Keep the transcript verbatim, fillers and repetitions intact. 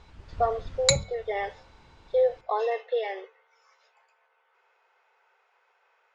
from school students to Olympians.